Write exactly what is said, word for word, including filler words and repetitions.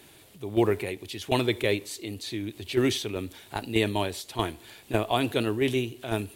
the Water Gate, which is one of the gates into the Jerusalem at Nehemiah's time. Now, I'm going to really um,